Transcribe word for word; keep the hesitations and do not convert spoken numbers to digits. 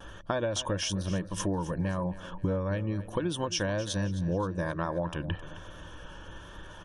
I had asked questions the night before, but now, well, I knew quite as much as, and more than I wanted.